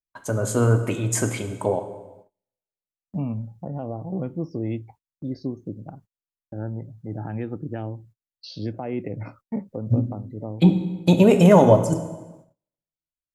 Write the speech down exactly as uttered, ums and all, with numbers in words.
真的是第一次听过。嗯，还好吧，我们是属于艺术型的，可能你你的行业是比较时代一点的，纷纷帮助到。因因因为因为我自